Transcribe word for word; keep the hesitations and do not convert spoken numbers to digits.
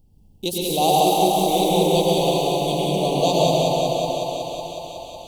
ਇਸ ਕਲਾਸ ਵਿੱਚ ਫੇਲ ਹੋਣ ਦਾ ਮੈਨੂੰ ਡਰਾਉਂਦਾ ਹੈ।